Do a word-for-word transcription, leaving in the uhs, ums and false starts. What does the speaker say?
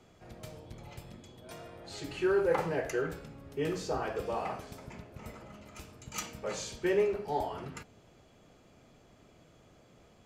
Secure the connector inside the box by spinning on